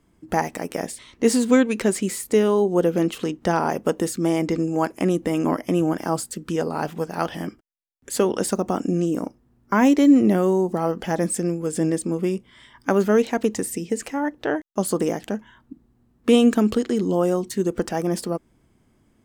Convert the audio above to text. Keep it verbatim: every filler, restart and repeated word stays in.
back, I guess. This is weird because he still would eventually die, but this man didn't want anything or anyone else to be alive without him. So let's talk about Neil. I didn't know Robert Pattinson was in this movie. I was very happy to see his character, also the actor, being completely loyal to the protagonist throughout.